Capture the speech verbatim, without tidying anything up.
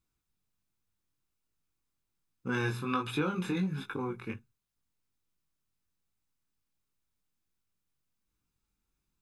Es una opción, sí, es como que...